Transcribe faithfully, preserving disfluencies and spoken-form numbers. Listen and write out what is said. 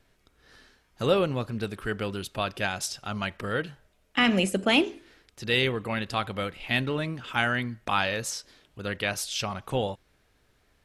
Hello and welcome to the Career Builders Podcast. I'm Mike Bird. I'm Lisa Plain. Today we're going to talk about handling hiring bias with our guest, Shauna Cole.